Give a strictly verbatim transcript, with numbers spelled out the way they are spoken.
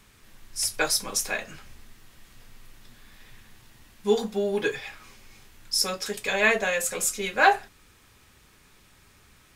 Spørsmålstegn. Hvor bor du? Så trykker jeg der jeg skal skrive.